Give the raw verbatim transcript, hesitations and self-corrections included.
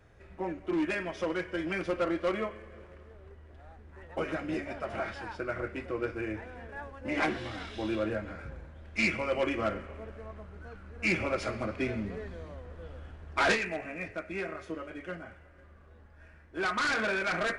construiremos sobre este inmenso territorio. Oigan bien esta frase, se la repito desde mi alma bolivariana. Hijo de Bolívar, hijo de San Martín, haremos en esta tierra suramericana la madre de las repúblicas